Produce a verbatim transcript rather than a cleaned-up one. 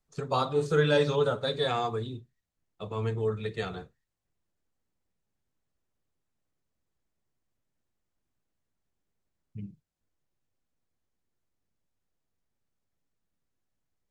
फिर बाद में उससे रियलाइज हो जाता है कि हाँ भाई, अब हमें गोल्ड लेके आना है। हम्म।